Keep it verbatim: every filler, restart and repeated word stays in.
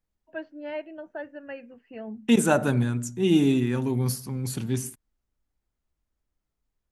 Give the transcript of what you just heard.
poupas dinheiro e não sais a meio do filme. Exatamente. E alugam-se um serviço